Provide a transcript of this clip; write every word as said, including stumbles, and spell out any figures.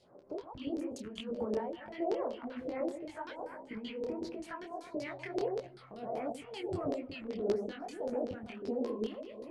तो प्लीज इस वीडियो को लाइक करें, अपने फ्रेंड्स के साथ, रिलेटिव्स के साथ शेयर करें और ऐसे इंफॉर्मेटिव वीडियोस सबसे पहले पाने के लिए